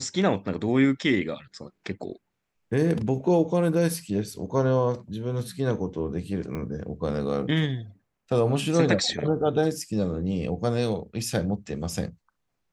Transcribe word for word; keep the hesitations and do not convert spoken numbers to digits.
きなのってなんかどういう経緯があるんですか？結構。えー僕はお金大好きです。お金は自分の好きなことをできるので、お金があると。うん。ただ面白いのは、選択肢は。お金が大好きなのに、お金を一切持っていません。